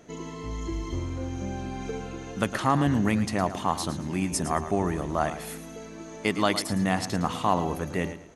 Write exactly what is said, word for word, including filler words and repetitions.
The common ringtail possum leads an arboreal life. It likes to nest in the hollow of a dead